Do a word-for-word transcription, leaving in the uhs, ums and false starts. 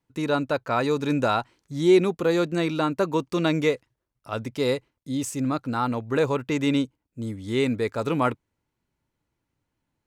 ಬರ್ತೀರಂತ ಕಾಯೋದ್ರಿಂದ ಏನೂ ಪ್ರಯೋಜ್ನ ಇಲ್ಲಾಂತ ಗೊತ್ತು ನಂಗೆ, ಅದ್ಕೆ ಈ ಸಿನ್ಮಾಕ್ ನಾನೊಬ್ಳೇ ಹೊರ್ಟಿದೀನಿ, ನೀವ್ ಏನ್ ಬೇಕಾದ್ರೂ ಮಾಡ್.